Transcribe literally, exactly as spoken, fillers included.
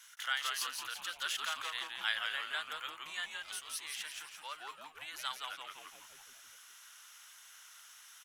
त्र्याऐंशीच्या दशकामध्ये आयर्लंडात rugby आणि association football लोकप्रिय जावंक लागलो.